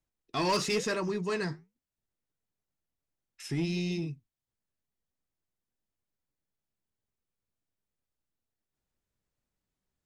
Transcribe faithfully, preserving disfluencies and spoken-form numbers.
Oh, sí, esa era muy buena. Sí,